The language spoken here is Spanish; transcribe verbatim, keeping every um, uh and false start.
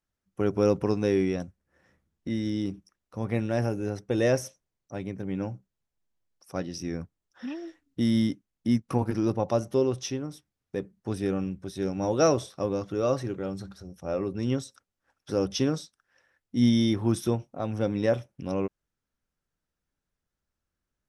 por el pueblo por donde vivían. Y como que en una de esas, de esas peleas, alguien terminó fallecido. Y, y como que los papás de todos los chinos le pusieron, pusieron abogados, abogados privados y lograron sac- zafar a los niños, pues a los chinos. Y justo a mi familiar no lo